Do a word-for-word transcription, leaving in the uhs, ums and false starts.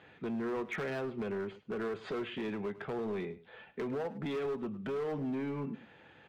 the neurotransmitters that are associated with choline. It won't be able to build new